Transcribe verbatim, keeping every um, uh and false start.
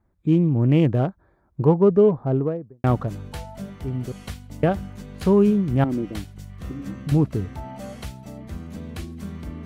ᱤᱧ ᱢᱚᱱᱮᱭᱮᱫᱟ ᱜᱚᱜᱚ ᱫᱚ ᱦᱟᱞᱩᱣᱟᱭ ᱵᱮᱱᱟᱣ ᱠᱟᱱᱟ᱾ ᱤᱧ ᱫᱚ ᱥᱚ ᱤᱧ ᱧᱟᱢ ᱮᱫᱟ ᱤᱧᱟᱹᱜ ᱢᱩ ᱛᱮ᱾